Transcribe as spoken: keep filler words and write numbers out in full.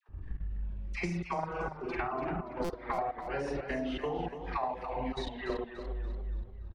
Historical town was half residential, half museum.